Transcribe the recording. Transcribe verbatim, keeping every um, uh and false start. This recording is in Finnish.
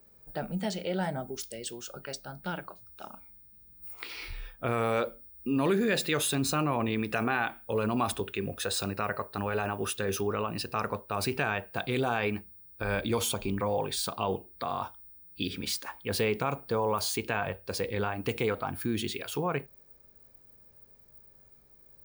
Että mitä se eläinavusteisuus oikeastaan tarkoittaa? Öö, no lyhyesti, jos sen sanoo, niin mitä mä olen omassa tutkimuksessani tarkoittanut eläinavusteisuudella, niin se tarkoittaa sitä, että eläin ö, jossakin roolissa auttaa ihmistä. Ja se ei tarvitse olla sitä, että se eläin tekee jotain fyysisiä suoritteita.